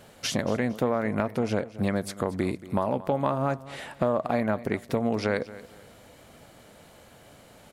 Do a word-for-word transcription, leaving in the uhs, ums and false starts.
orientovaní na to, že Nemecko by malo pomáhať, aj napriek tomu, že